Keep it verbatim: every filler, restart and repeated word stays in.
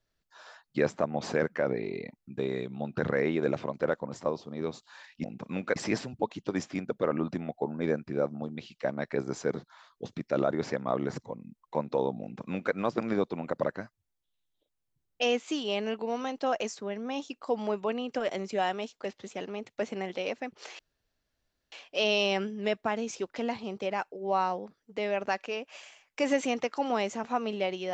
Ya estamos cerca de, de Monterrey y de la frontera con Estados Unidos. Y nunca, sí es un poquito distinto, pero al último con una identidad muy mexicana, que es de ser hospitalarios y amables con, con todo mundo. Nunca, ¿no has venido tú nunca para acá? Eh, sí, en algún momento estuve en México, muy bonito, en Ciudad de México especialmente, pues en el D F. Eh, me pareció que la gente era wow, de verdad que, que se siente como esa familiaridad.